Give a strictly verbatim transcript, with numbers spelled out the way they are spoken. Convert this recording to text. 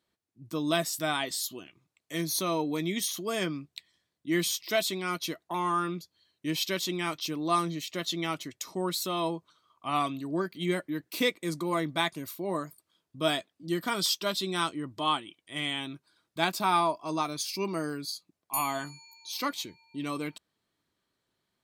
the less that I swim. And so when you swim, you're stretching out your arms, you're stretching out your lungs, you're stretching out your torso. Um, your work, your your kick is going back and forth, but you're kind of stretching out your body, and that's how a lot of swimmers are structured. You know, they're